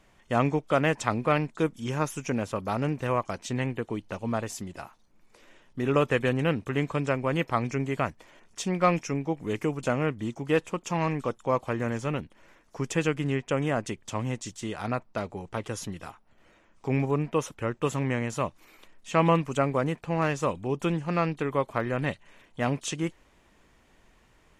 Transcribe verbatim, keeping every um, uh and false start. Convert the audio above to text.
양국 간의 장관급 이하 수준에서 많은 대화가 진행되고 있다고 말했습니다. 밀러 대변인은 블링컨 장관이 방중 기간 친강 중국 외교부장을 미국에 초청한 것과 관련해서는 구체적인 일정이 아직 정해지지 않았다고 밝혔습니다. 국무부는 또 별도 성명에서 셔먼 부장관이 통화에서 모든 현안들과 관련해 양측이